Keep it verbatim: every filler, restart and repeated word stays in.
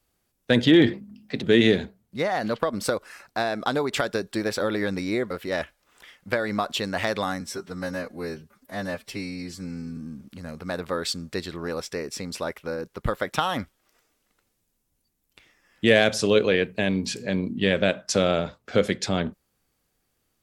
Thank you. Good to be here. Yeah, no problem. So um, I know we tried to do this earlier in the year, but yeah, very much in the headlines at the minute with N F Ts and, you know, the metaverse and digital real estate. It seems like the, the perfect time. Yeah, absolutely. And, and yeah, that uh, perfect time